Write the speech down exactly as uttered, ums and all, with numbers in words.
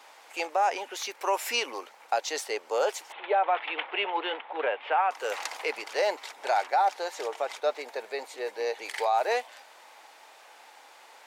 schimba inclusiv profilul acestei bălți. Ea va fi în primul rând curățată, evident, dragată, se vor face toate intervențiile de rigoare.